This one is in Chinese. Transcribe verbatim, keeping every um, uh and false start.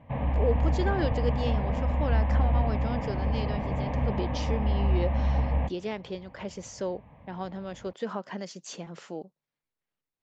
我不知道有这个电影，我是后来看完《伪装者》的那段时间，特别痴迷于谍战片，就开始搜，然后他们说最好看的是《潜伏》。